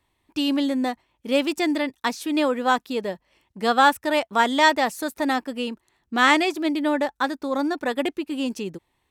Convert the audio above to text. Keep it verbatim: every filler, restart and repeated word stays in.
ടീമിൽ നിന്ന് രവിചന്ദ്രൻ അശ്വിനെ ഒഴിവാക്കിയത് ഗവാസ്കറെ വല്ലാതെ അസ്വസ്ഥനാക്കുകയും മാനേജ്മെൻറിനോട് അത് തുറന്നു പ്രകടിപ്പിക്കുകയും ചെയ്തു.